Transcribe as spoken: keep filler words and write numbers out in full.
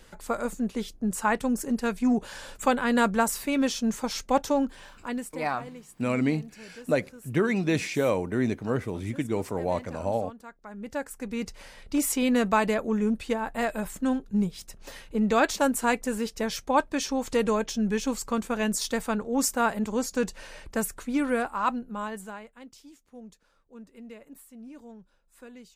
veröffentlichten Zeitungsinterview von einer blasphemischen Verspottung eines der yeah. heiligsten know what I mean? Like during this show, during the commercials, you could go for a walk in the hall. Sonntag beim Mittagsgebet die Szene bei der Olympia-Eröffnung nicht. In Deutschland zeigte sich der Sportbischof der Deutschen Bischofskonferenz Stefan Oster entrüstet, das queere Abendmahl sei ein Tiefpunkt und in der Inszenierung völlig